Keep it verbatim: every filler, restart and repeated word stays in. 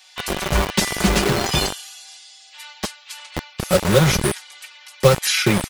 Однажды падший